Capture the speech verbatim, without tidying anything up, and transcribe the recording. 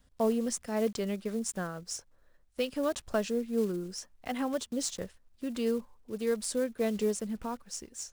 Oh, you misguided dinner-giving snobs! Think how much pleasure you lose, and how much mischief you do with your absurd grandeurs and hypocrisies.